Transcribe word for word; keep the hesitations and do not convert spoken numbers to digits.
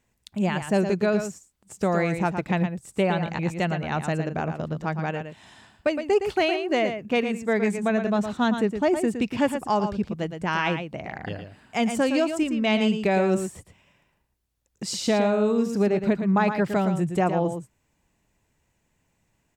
Yeah, yeah so, so the, the ghost, ghost stories have, have to kind of stay on the, stand on the outside of the battlefield and talk about it. But, but they, they claim that Gettysburg is one of the most haunted places because of all the people that died there. Yeah. And, and so, so you'll, you'll see many ghost shows where they put microphones and devils